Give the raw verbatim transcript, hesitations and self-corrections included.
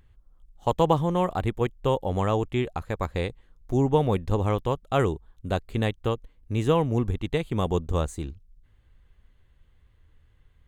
শতবাহনৰ আধিপত্য অমৰাৱতীৰ আশে-পাশে পূৰ্ব মধ্য ভাৰতত আৰু দাক্ষিণাত্যত নিজৰ মূল ভেটীতে সীমাবদ্ধ আছিল।